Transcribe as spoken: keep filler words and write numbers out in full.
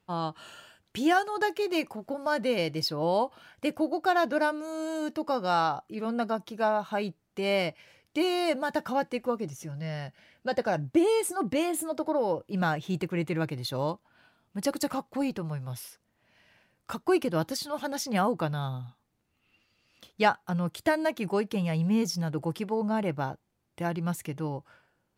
あ、ピアノだけでここまででしょ。で、ここからドラムとかがいろんな楽器が入って、で、また変わっていくわけですよね。まあ、だからベースのベースのところを今弾いてくれてるわけでしょ。むちゃくちゃかっこいいと思います。かっこいいけど私の話に合うかな。いや、あの忌憚なきご意見やイメージなどご希望があればってありますけど、